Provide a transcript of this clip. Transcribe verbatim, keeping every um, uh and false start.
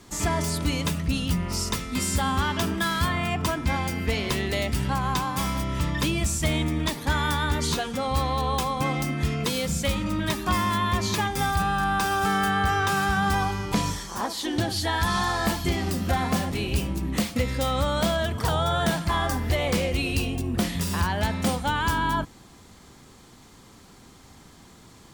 Saswith peace, Yisad Adonai panav elecha, v'yasem lecha shalom, v'yasem lecha shalom. Ashlosha devarim lechol kol haverim, al haTorah.